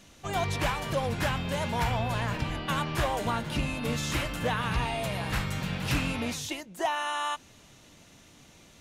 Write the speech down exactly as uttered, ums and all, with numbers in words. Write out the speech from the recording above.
時間どうだってもあとは君次第君次第